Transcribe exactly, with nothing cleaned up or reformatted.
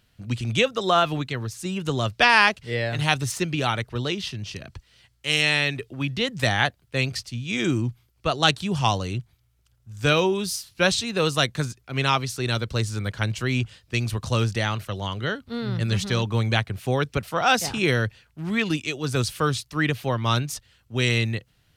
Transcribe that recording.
We can give the love and we can receive the love back yeah. and have the symbiotic relationship. And we did that thanks to you. But like you, Holly, those, especially those like, because, I mean, obviously in other places in the country, things were closed down for longer mm, and they're mm-hmm. still going back and forth. But for us yeah. here, really, it was those first three to four months when